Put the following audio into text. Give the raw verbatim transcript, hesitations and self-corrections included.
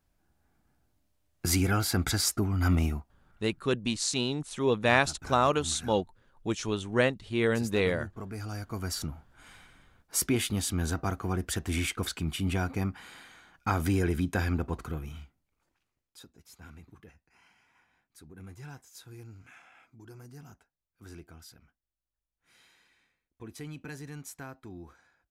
Zíral jsem přes stůl na Miu. They could be seen through a vast cloud of smoke, which was rent here and there. Proběhla jako ve snu. Spěšně jsme zaparkovali před žižkovským činžákem a vyjeli výtahem do podkroví. Co teď s námi bude? Co budeme dělat? Co jen budeme dělat? Vzlikal jsem. Policejní prezident státu